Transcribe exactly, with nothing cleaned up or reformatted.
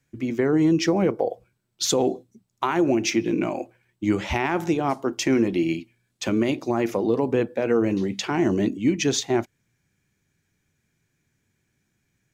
be very enjoyable. So I want you to know you have the opportunity to make life a little bit better in retirement. You just have